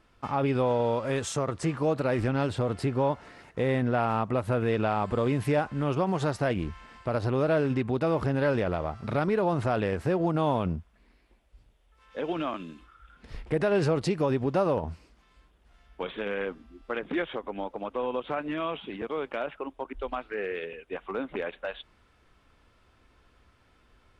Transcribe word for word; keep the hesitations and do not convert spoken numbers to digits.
Ha habido eh, sorchico, tradicional sorchico, en la plaza de la provincia. Nos vamos hasta allí para saludar al diputado general de Álava, Ramiro González. Egunon. Egunon. ¿Qué tal el sorchico, diputado? Pues eh, precioso, como, como todos los años, y yo creo que cada vez con un poquito más de, de afluencia. Esta es